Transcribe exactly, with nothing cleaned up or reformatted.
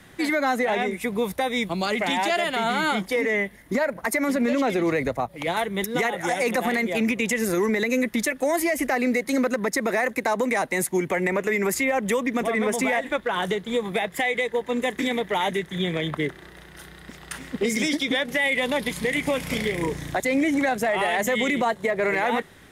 बीच में कहाँ से आ गई शगुफ्ता भी हमारी टीचर है ना, टीचर है यार। अच्छा मैं उनसे मिलूंगा जरूर एक दफा यार, मिलना यार, यार एक दफा इनकी टीचर से जरूर मिलेंगे। टीचर कौन सी ऐसी तालीम देती है मतलब बच्चे बगैर किताबों के आते हैं स्कूल पढ़ने, मतलब यूनिवर्सिटी यार जो भी मतलब यूनिवर्सिटी पे पढ़ा देती है, वेबसाइट एक ओपन करती है, मैं पढ़ा देती है वहीं पे। इंग्लिश की वेबसाइट है ना, डिक्शनरी खोलती है वो। अच्छा इंग्लिश की वेबसाइट है, ऐसे बुरी बात किया करो यार।